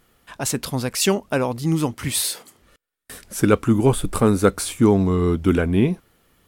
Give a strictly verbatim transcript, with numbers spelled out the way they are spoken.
à cette transaction. Alors dis-nous en plus. C'est la plus grosse transaction euh, de l'année.